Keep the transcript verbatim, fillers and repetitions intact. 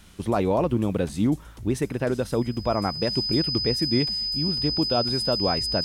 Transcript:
Os Laiola, do União Brasil, o ex-secretário da Saúde do Paraná, Beto Preto, do P S D, e os deputados estaduais